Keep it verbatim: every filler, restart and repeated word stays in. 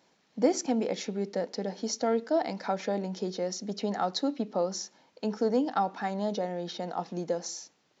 This can be attributed to the historical and cultural linkages between our two peoples, including our pioneer generation of leaders.